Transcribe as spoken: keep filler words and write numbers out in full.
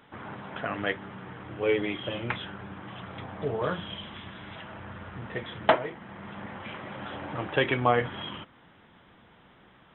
kind of make wavy things. Or take some white. I'm taking my